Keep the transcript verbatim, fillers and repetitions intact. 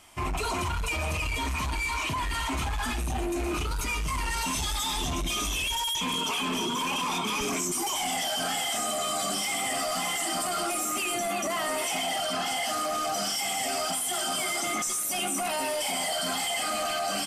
Just stay right.